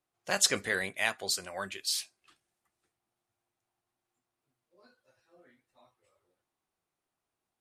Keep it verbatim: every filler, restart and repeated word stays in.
That's comparing apples and oranges.